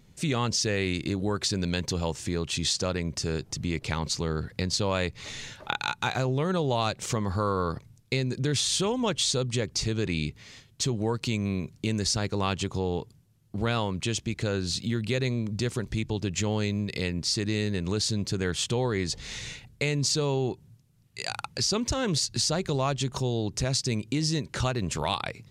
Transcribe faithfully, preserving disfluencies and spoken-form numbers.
fiance, it works in the mental health field. She's studying to to be a counselor, and so I, I I learn a lot from her. And there's so much subjectivity to working in the psychological realm, just because you're getting different people to join and sit in and listen to their stories, and so sometimes psychological testing isn't cut and dry.